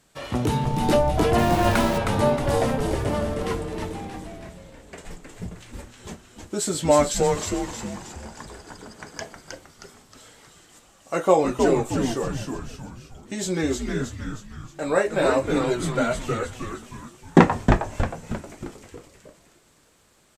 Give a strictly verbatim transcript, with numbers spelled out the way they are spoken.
This is Moxon. I call him Joe for short. He's new here, and right now he lives back here.